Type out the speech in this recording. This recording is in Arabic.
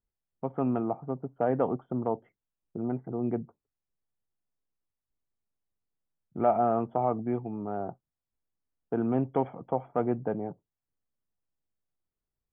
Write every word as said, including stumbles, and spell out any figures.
فصل من اللحظات السعيدة وإكس مراتي، فيلمين حلوين جدا. لا أنا أنصحك بيهم، آه، فيلمين تحف- تحفة جدا يعني.